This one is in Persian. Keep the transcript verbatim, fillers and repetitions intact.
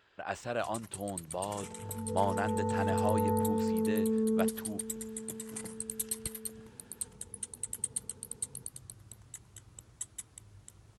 اثر آن تند باد مانند تنه های پوسیده و تو